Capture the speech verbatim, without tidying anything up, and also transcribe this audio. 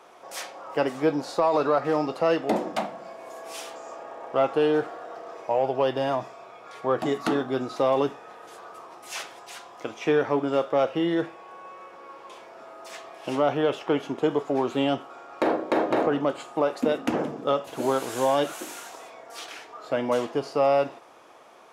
Got it good and solid right here on the table. Right there, all the way down where it hits here, good and solid. Got a chair holding it up right here. And right here I screwed some two by fours in. And pretty much flexed that up to where it was right. Same way with this side.